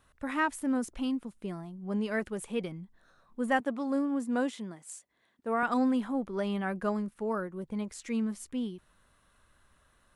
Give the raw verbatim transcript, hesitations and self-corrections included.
Perhaps the most painful feeling, when the Earth was hidden, was that the balloon was motionless, though our only hope lay in our going forward with an extreme of speed.